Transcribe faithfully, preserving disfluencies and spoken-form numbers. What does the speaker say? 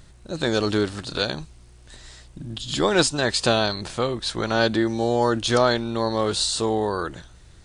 I think that'll do it for today. Join us next time, folks, when I do more Ginormous Sword.